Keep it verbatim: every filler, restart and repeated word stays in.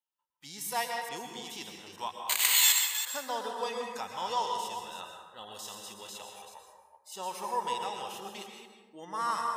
鼻塞、流鼻涕等症状。看到这关于感冒药的新闻啊，让我想起我小时候。小时候每当我生病，我妈